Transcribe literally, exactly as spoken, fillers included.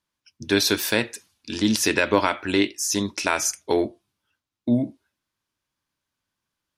De ce fait, l'île s'est d'abord appelée Sintlas-o ou '.